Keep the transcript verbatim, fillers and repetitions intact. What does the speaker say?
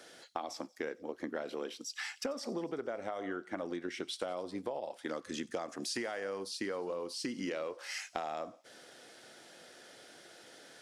Awesome. Good. Well, congratulations. Tell us a little bit about how your kind of leadership style has evolved, you know, because you've gone from C I O, C O O, C E O. Uh,